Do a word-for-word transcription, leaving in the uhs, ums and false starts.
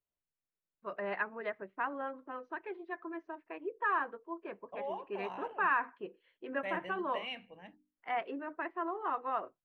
É, a mulher foi falando, falando, só que a gente já começou a ficar irritado. Por quê? Porque a gente Oh, queria ir para o claro. parque. E meu pai Perdendo falou, tempo, né? é, e meu pai falou logo, ó.